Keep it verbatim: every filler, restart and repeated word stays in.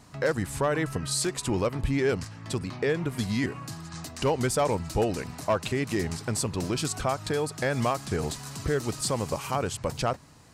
every Friday from six to eleven p m till the end of the year. Don't miss out on bowling, arcade games, and some delicious cocktails and mocktails paired with some of the hottest bachata